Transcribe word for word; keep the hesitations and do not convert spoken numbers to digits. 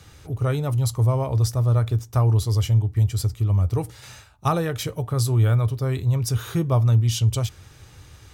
Ukraina wnioskowała o dostawę rakiet Taurus o zasięgu pięćset kilometrów, ale jak się okazuje, no tutaj Niemcy chyba w najbliższym czasie